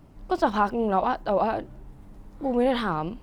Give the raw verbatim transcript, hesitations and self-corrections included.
ก็สักพักนึงแล้วอะแต่ว่ากูไม่ได้ถาม